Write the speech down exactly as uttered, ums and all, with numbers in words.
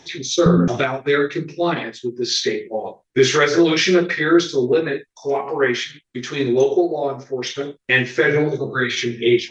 concern about their compliance with the state law. This resolution appears to limit cooperation between local law enforcement and federal immigration agents.